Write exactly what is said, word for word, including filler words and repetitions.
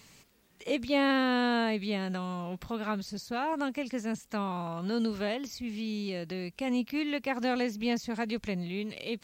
Eh bien, eh bien dans, au programme ce soir, dans quelques instants, nos nouvelles, suivies de Canicule, le quart d'heure lesbien sur Radio Pleine Lune, et